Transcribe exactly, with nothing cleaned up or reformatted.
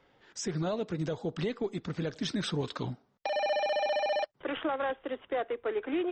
Сигналы про недахоп лекаў і профілактычных сродкаў. Пришла врач тридцать пятой поликлиники.